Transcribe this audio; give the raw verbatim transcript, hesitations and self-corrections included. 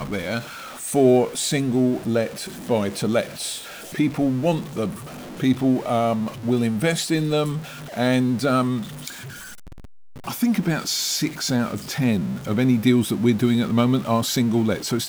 there for single let buy to lets. People want them. People um, will invest in them, and um, I think about six out of ten of any deals that we're doing at the moment are single let. So it's